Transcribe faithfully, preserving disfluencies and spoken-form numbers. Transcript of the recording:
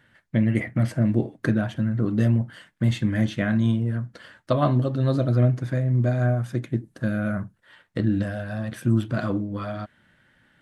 من ريحة مثلا بقه كده عشان اللي قدامه ماشي ماشي يعني. طبعا بغض النظر زي ما انت فاهم بقى فكرة آه، ال- الفلوس بقى